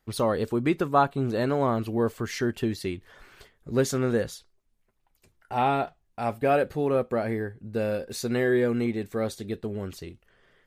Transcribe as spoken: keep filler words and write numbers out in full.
I'm sorry, if we beat the Vikings and the Lions, we're for sure two seed. Listen to this. I, I've got it pulled up right here, the scenario needed for us to get the one seed.